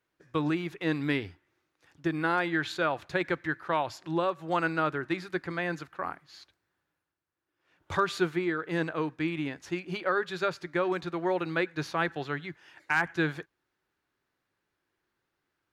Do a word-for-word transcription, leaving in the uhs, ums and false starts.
Believe in me. Deny yourself. Take up your cross. Love one another. These are the commands of Christ. Persevere in obedience. He, he urges us to go into the world and make disciples. Are you active